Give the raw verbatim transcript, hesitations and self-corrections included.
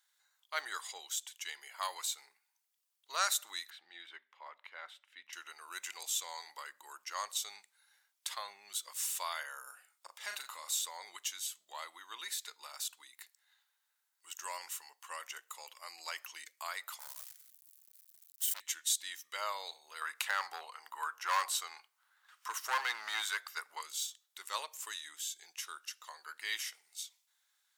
I'm your host, Jamie Howison. Last week's music podcast featured an original song by Gord Johnson, Tongues of Fire, a Pentecost song, which is why we released it last week. It was drawn from a project called Unlikely Icon. It featured Steve Bell, Larry Campbell, and Gord Johnson performing music that was developed for use in church congregations.